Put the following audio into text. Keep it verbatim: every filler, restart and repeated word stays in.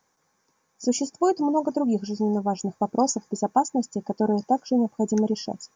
Существует много других жизненно важных вопросов безопасности, которые также необходимо решать.